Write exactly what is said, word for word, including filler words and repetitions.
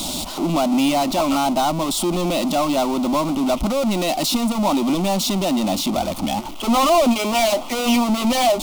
ဥမာနေရာကြောင့်လားဒါမှမဟုတ်ဆွေးနွေးမဲ့အကြောင်းအရာကိုသဘောမတူလားဖတို့အနေနဲ့အရှင်းဆုံးပေါ့လေဘယ်လိုများရှင်းပြနေတာရှိပါလဲခင်ဗျာကျွန်တော်တို့အနေနဲ့ ကေ ယူ အနေနဲ့